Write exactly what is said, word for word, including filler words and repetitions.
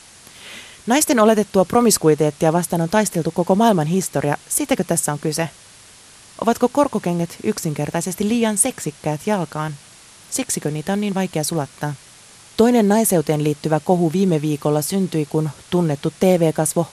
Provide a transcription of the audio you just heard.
Naisten oletettua promiskuiteettia vastaan on taisteltu koko maailman historia. Siitäkö tässä on kyse? Ovatko korkokengät yksinkertaisesti liian seksikkäät jalkaan? Siksikö niitä on niin vaikea sulattaa? Toinen naiseuteen liittyvä kohu viime viikolla syntyi, kun tunnettu T V-kasvo